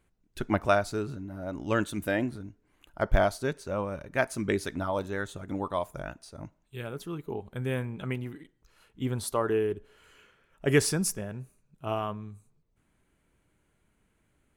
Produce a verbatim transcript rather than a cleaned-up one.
took my classes and uh, learned some things, and I passed it. So uh, I got some basic knowledge there, so I can work off that. So yeah, that's really cool. And then, I mean, you even started, I guess since then, um,